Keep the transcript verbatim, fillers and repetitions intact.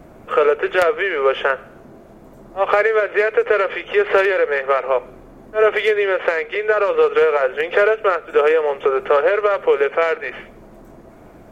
خلات جوی می باشن. آخرین وضعیت ترافیکی سایر محورها: ترافیک نیمه سنگین در آزادراه قزوین کرج محدوده های ممتاز طاهر و پل فردی است.